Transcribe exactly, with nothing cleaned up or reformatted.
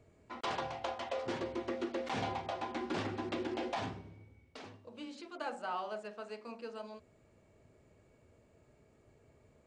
O objetivo das aulas é fazer com que os alunos